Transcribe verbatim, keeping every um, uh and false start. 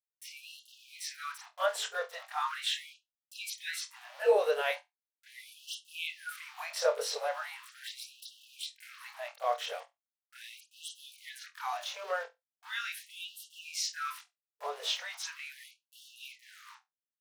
He's got unscripted comedy show. He's just in the middle of the night. He wakes up a celebrity and he's a late night talk show. He's a college humor, really funny stuff on the streets of New York.